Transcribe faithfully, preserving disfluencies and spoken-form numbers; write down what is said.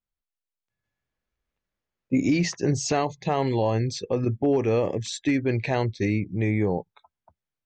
The east and south town lines are the border of Steuben County, New York.